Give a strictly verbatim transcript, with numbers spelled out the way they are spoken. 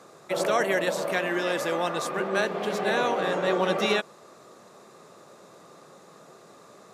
Great start here. The Essex County Relays, they won the sprint med just now, and they won a D M.